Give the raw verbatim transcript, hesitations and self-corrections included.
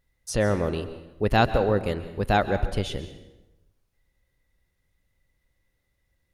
Ceremony, without the organ, without repetition.